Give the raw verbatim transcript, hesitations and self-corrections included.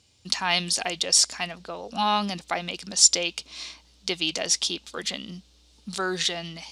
Sometimes I just kind of go along, and if I make a mistake, Divi does keep version version